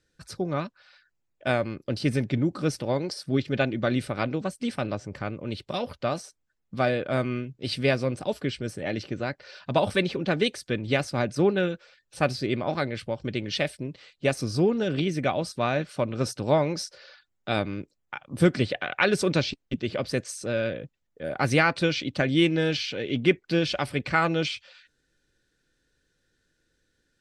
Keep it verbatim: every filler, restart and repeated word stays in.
Hunger. Ähm, und hier sind genug Restaurants, wo ich mir dann über Lieferando was liefern lassen kann. Und ich brauche das, weil ähm, ich wäre sonst aufgeschmissen, ehrlich gesagt. Aber auch wenn ich unterwegs bin, hier hast du halt so eine, das hattest du eben auch angesprochen mit den Geschäften, hier hast du so eine riesige Auswahl von Restaurants, ähm, wirklich alles unterschiedlich, ob es jetzt äh, asiatisch, italienisch, ägyptisch, afrikanisch,